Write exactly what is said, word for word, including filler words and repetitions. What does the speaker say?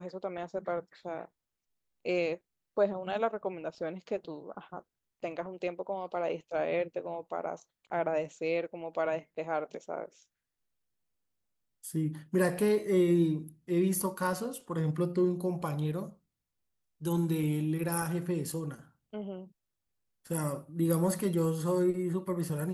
eso también hace parte, o sea, eh, pues una de las recomendaciones que tú, ajá, tengas un tiempo como para distraerte, como para agradecer, como para despejarte, ¿sabes? Sí, mira que eh, he visto casos, por ejemplo, tuve un compañero donde él era jefe de zona. Ujú, O sea, digamos que yo soy supervisor